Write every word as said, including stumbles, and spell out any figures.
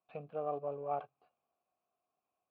Centre del baluard.